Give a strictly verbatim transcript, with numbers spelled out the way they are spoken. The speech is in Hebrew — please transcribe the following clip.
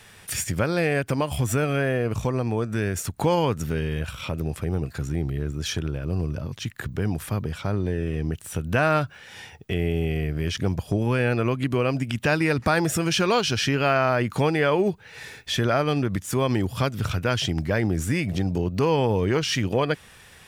פסטיבל התמר חוזר בכל המועד סוכות, ואחד המופעים המרכזיים יהיה זה של אלון אולרצ'יק במופע בהיכל מצדה, ויש גם בחור אנלוגי בעולם דיגיטלי אלפיים עשרים ושלוש, השיר האיקוני ההוא של אלון בביצוע מיוחד וחדש עם גיא מזיג, ג'ין בורדו, יושי, רונה.